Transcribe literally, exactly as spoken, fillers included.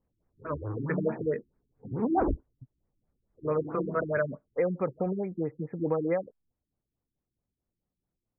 No, yo creo que lo de Perfume Marmara es un perfume que sí se ocuparía